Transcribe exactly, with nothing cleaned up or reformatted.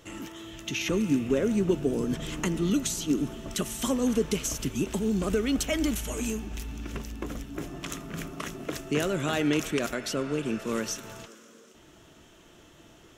To show you where you were born and loose you to follow the destiny All-Mother intended for you. The other High Matriarchs are waiting for us.